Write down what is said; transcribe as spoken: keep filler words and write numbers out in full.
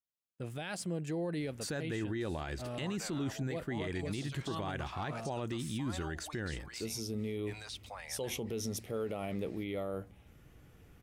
The vast majority of the said patients, they realized uh, any solution they created what, needed to provide a high-quality user experience. This is a new social business paradigm that we are